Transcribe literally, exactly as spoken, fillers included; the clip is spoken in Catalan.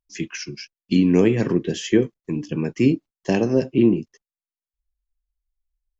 fixos i no hi ha rotació entre matí, tarda i nit.